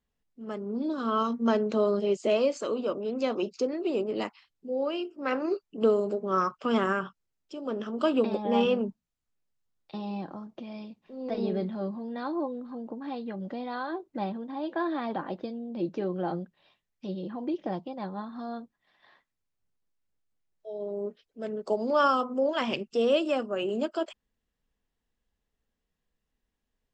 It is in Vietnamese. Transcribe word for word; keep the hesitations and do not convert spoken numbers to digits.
Mình hả? Mình thường thì sẽ sử dụng những gia vị chính, ví dụ như là muối, mắm, đường, bột ngọt thôi à. Chứ mình không có dùng bột À nêm. là à ok. Tại vì bình Ừ. thường Hương nấu Hương Hương cũng hay dùng cái đó, mà Hương thấy có hai loại trên thị trường lận, thì không biết là cái nào ngon hơn. Ừ, mình cũng ờ, muốn là hạn chế gia vị nhất có